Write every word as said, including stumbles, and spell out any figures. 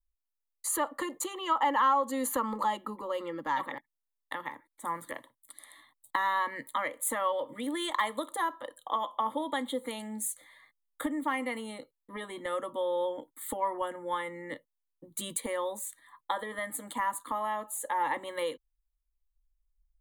So continue, and I'll do some like Googling in the background. Okay, okay. Sounds good. Um, all right, so really, I looked up a, a whole bunch of things, couldn't find any really notable four one one details other than some cast callouts. Uh, I mean, they